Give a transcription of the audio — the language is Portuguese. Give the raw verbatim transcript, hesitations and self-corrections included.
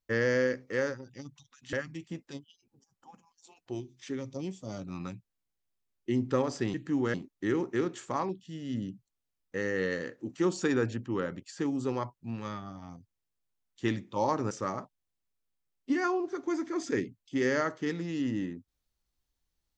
É, é, é tudo jab que tem de tudo mais um pouco, que chega até o inferno, né? Então, assim, Deep Web, eu, eu te falo que é, o que eu sei da Deep Web, que você usa uma, uma que ele torna, sabe? E é a única coisa que eu sei, que é aquele.